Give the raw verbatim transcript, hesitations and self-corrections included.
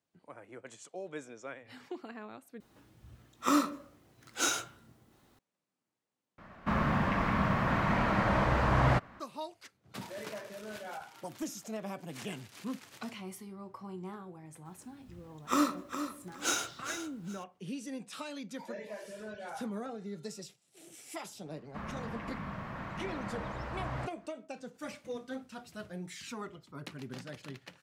Well, you are just all business, aren't you? Well, how else would... The Hulk? Well, this is to never happen again. Okay, so you're all coy now, whereas last night you were all like, smash. I'm not. He's an entirely different... The morality of this is fascinating. I can't even begin to... No, no, don't. That's a fresh port. Don't touch that. I'm sure it looks very pretty, but it's actually